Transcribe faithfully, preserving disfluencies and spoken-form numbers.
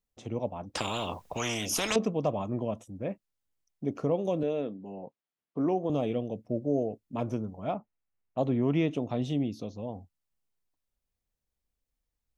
재료가 많다. 거의 샐러드 샐러드보다 많은 것 같은데? 근데 그런 거는 뭐 블로그나 이런 거 보고 만드는 거야? 나도 요리에 좀 관심이 있어서.